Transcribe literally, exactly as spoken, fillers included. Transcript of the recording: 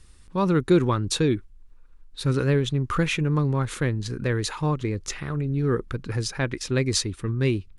rather a good one too, so that there is an impression among my friends that there is hardly a town in Europe but has had its legacy from me.